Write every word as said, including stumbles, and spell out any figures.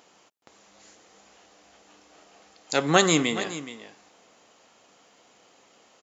обмани меня